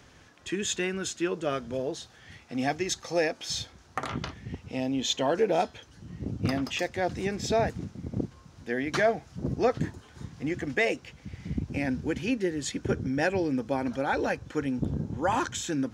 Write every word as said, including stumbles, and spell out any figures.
two stainless steel dog bowls, and you have these clips, and you start it up and check out the inside. There you go. Look, and you can bake. And what he did is he put metal in the bottom, but I like putting rocks in the